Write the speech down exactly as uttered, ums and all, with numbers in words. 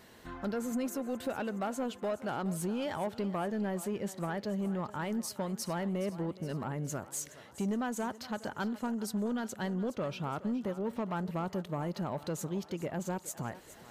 Und das ist nicht so gut für alle Wassersportler am See. Auf dem Baldener See ist weiterhin nur eins von zwei Mähbooten im Einsatz. Die Nimmersatt hatte Anfang des Monats einen Motorschaden. Der Ruhrverband wartet weiter auf das richtige Ersatzteil.